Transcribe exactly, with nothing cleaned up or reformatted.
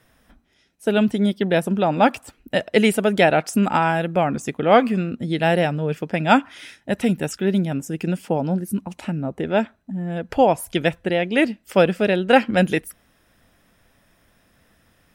Selv om ting ikke ble som planlagt. Elisabeth Gerhardsen er barnepsykolog, hun gir deg rene ord for penga. Jeg tenkte jeg skulle ringe henne så vi kunne få noen litt sånn alternative eh, påskevettregler for foreldre. Vent litt.